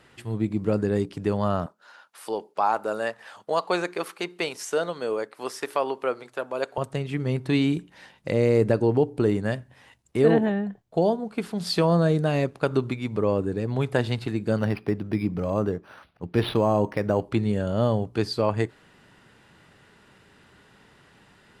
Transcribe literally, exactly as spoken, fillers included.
último Big Brother aí que deu uma flopada, né? Uma coisa que eu fiquei pensando, meu, é que você falou pra mim que trabalha com atendimento e é, da Globoplay, né? Eu, Aham. como que funciona aí na época do Big Brother? É muita gente ligando a respeito do Big Brother, o pessoal quer dar opinião, o pessoal